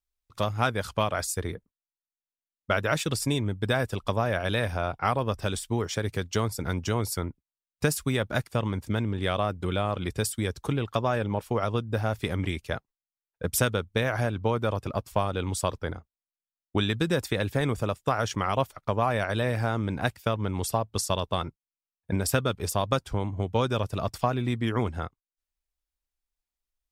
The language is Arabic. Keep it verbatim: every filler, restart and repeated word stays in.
هذه أخبار على السريع. بعد عشر سنين من بداية القضايا عليها، عرضت هالأسبوع شركة جونسون أند جونسون تسوية بأكثر من ثمانية مليارات دولار لتسوية كل القضايا المرفوعة ضدها في أمريكا بسبب بيعها لبودرة الأطفال المسرطنة، واللي بدأت في ألفين وثلاثة عشر مع رفع قضايا عليها من أكثر من مصاب بالسرطان إن سبب إصابتهم هو بودرة الأطفال اللي يبيعونها.